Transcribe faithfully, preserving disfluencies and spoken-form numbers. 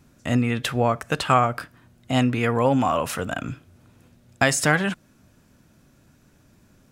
and needed to walk the talk and be a role model for them. I started